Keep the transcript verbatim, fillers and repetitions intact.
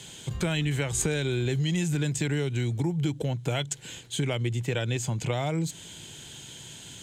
Temps universel, les ministres de l'Intérieur du groupe de contact sur la Méditerranée centrale